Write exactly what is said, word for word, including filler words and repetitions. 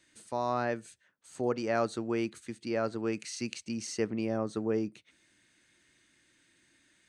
five, forty hours a week, fifty hours a week, sixty, seventy hours a week.